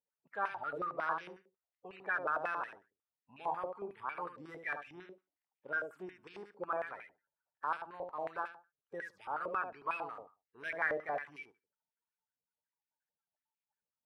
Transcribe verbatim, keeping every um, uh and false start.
का हजुरबाले उनका बाबालाई महको भाडो दिएका थिए र श्री दिलीप कुमारलाई आफ्नो औँला त्यस भाडोमा डुबाउन लगाएका थिए।